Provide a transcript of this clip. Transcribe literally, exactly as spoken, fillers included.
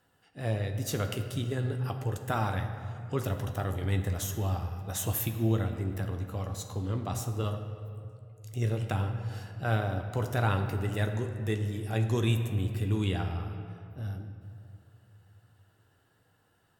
Eh, diceva che Killian a portare, oltre a portare ovviamente la sua, la sua figura all'interno di Koros come ambassador, in realtà eh, porterà anche degli, argo- degli algoritmi che lui ha